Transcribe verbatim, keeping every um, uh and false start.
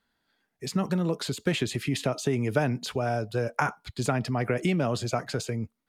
it's not going to look suspicious if you start seeing events where the app designed to migrate emails is accessing